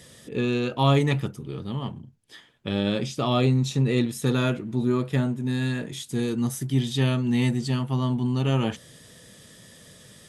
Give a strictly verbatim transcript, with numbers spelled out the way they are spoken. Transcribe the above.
e, ayine katılıyor, tamam mı? E, işte ayin için elbiseler buluyor kendine, işte nasıl gireceğim, ne edeceğim falan bunları araştırıyor.